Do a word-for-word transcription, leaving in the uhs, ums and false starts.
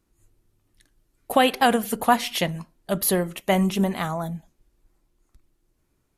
"Quite out of the question," observed Benjamin Allen.